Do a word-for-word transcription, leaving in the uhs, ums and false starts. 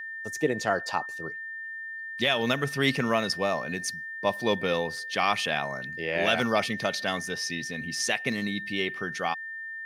Let's get into our top three. Yeah, well, number three can run as well, and it's Buffalo Bills, Josh Allen. Yeah. eleven rushing touchdowns this season. He's second in E P A per drop.